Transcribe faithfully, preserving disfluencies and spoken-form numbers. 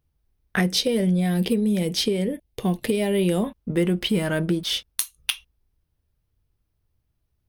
Acel nyanga ki mia acel pok ki aryo bedo pyera abic.